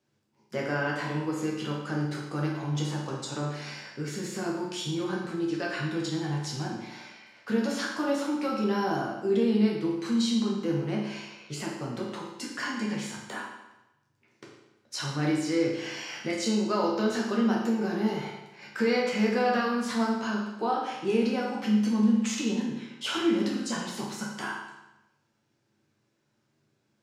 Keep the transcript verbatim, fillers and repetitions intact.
내가 다른 곳에 기록한 두 건의 범죄 사건처럼 으스스하고 기묘한 분위기가 감돌지는 않았지만 그래도 사건의 성격이나 의뢰인의 높은 신분 때문에 이 사건도 독특한 데가 있었다. 정말이지 내 친구가 어떤 사건을 맡든 간에 그의 대가다운 상황 파악과 예리하고 빈틈없는 추리에는 혀를 내두르지 않을 수 없었다.